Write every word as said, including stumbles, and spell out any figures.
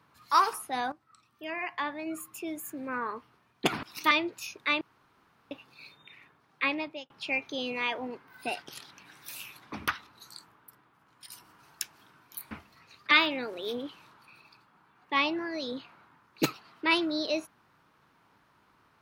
Also, your oven's too small. I'm, t I'm, I'm a big turkey and I won't fit. Finally, finally, my meat is